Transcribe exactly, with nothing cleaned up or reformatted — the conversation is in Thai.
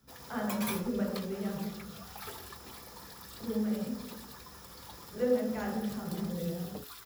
อ่านหนังสือทุกวันนี้หรือยังรู้ไหมเรื่องการข่าวทางเรือ